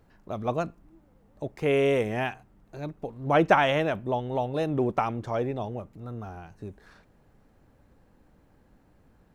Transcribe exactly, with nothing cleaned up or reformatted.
แบบเราก็โอเคอย่างเงี้ยงั้นไว้ใจให้แบบลองลองเล่นดูตามช้อยที่น้องแบบนั่นมาคือ